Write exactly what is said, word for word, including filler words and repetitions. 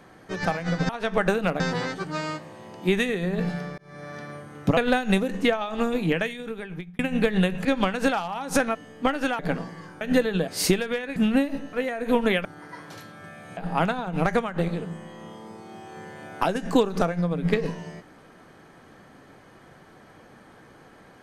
ஆசைப்பட்டது நடக்கும். இது நிவர்த்தி ஆகணும். இடையூறுகள் விக்னங்கள் நிற்க மனசுல ஆசை மனசுல ஆக்கணும். அஞ்சல் இல்லை. சில பேருக்கு நிறைய இருக்கு ஒண்ணு இடம், ஆனா நடக்க மாட்டேங்குது. அதுக்கு ஒரு தரங்கம் இருக்கு.